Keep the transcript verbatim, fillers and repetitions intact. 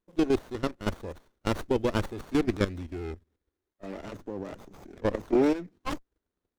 درستی هم اساس. اسباب اساسی میگن دیگه. اسباب اساسی. درسته؟